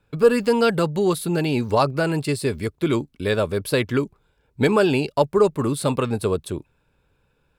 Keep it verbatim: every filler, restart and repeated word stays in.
విపరీతంగా డబ్బు వస్తుందని వాగ్దానం చేసే వ్యక్తులు లేదా వెబ్సైట్లు మిమ్మల్ని అప్పుడప్పుడు సంప్రదించవచ్చు.